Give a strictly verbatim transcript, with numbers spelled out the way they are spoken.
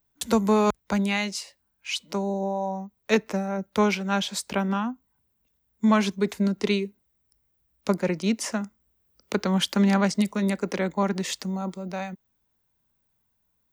чтобы понять, что это тоже наша страна, может быть, внутри погордиться, потому что у меня возникла некоторая гордость, что мы обладаем